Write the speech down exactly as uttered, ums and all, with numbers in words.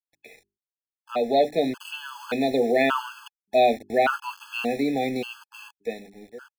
Uh, welcome to another round of Rap Humanity. My name is Ben Hoover.